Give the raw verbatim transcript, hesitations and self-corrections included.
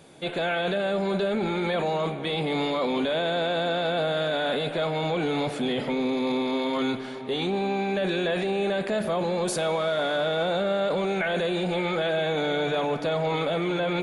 أولئك على هدى من ربهم وأولئك هم المفلحون إن الذين كفروا سواء عليهم أنذرتهم أم لم